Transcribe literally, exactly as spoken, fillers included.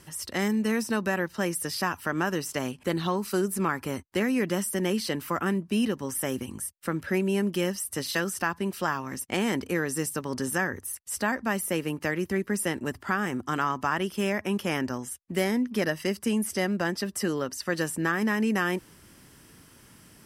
And there's no better place to shop for Mother's Day than Whole Foods Market. They're your destination for unbeatable savings, from premium gifts to show-stopping flowers and irresistible desserts. Start by saving thirty-three percent with Prime on all body care and candles. Then get a fifteen-stem bunch of tulips for just nine ninety-nine.